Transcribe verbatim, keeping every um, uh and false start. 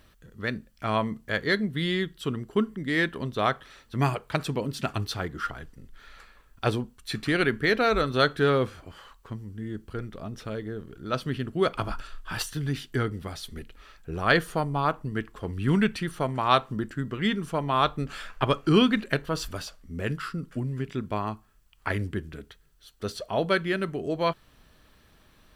wenn ähm, er irgendwie zu einem Kunden geht und sagt, sag mal, kannst du bei uns eine Anzeige schalten? Also zitiere den Peter, dann sagt er, oh, komm, nee, Print-Anzeige, lass mich in Ruhe. Aber hast du nicht irgendwas mit Live-Formaten, mit Community-Formaten, mit hybriden Formaten, aber irgendetwas, was Menschen unmittelbar einbindet? Das ist auch bei dir eine Beobachtung?